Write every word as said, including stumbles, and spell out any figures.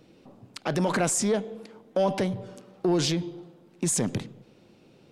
A democracia, ontem, hoje e sempre.